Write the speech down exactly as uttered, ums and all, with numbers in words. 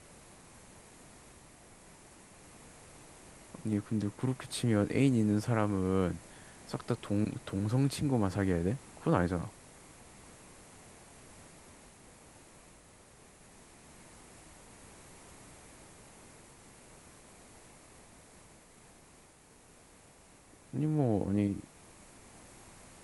아니 근데 그렇게 치면 애인 있는 사람은 싹 다 동 동성 친구만 사귀어야 돼? 그건 아니잖아. 아니 뭐 아니